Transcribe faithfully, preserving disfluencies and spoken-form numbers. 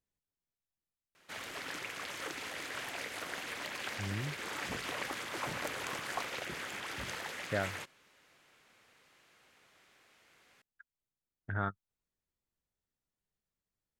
हम्म। क्या? हाँ।